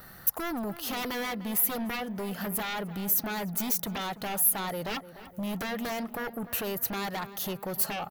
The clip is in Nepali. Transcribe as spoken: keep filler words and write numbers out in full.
को मुख्यालय डिसेम्बर दुई हजार बीसमा जिस्टबाट सारेर नेदरल्यान्डको उट्रेचमा राखिएको छ।